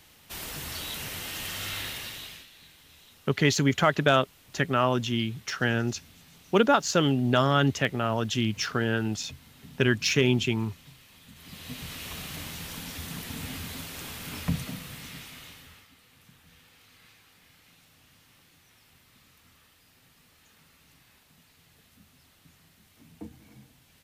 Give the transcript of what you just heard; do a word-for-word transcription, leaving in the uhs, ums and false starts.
Okay, so we've talked about technology trends. What about some non-technology trends that are changing?